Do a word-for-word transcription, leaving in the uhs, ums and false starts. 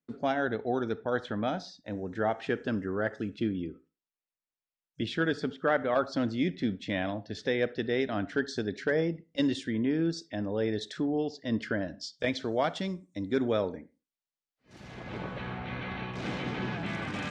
supplier to order the parts from us, and we'll drop ship them directly to you. Be sure to subscribe to ArcZone's YouTube channel to stay up to date on tricks of the trade, industry news, and the latest tools and trends. Thanks for watching, and good welding.